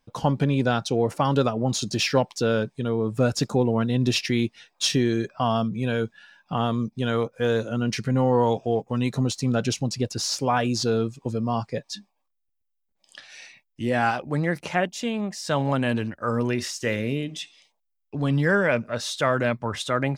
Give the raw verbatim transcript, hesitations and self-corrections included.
company that or a founder that wants to disrupt a, you know, a vertical or an industry to, um, you know, um, you know, uh, an entrepreneur or, or, or an e-commerce team that just want to get a slice of, of a market? Yeah. When you're catching someone at an early stage, when you're a, a startup or starting